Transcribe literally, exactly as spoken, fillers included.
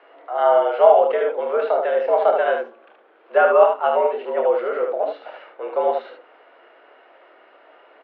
un genre auquel on veut s'intéresser. On s'intéresse d'abord avant de venir au jeu, je pense. On commence